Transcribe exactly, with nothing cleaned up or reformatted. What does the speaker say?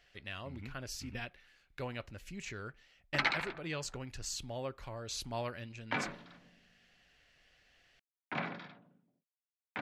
right now, and mm-hmm. we kind of see mm-hmm. that going up in the future, and everybody else going to smaller cars, smaller engines.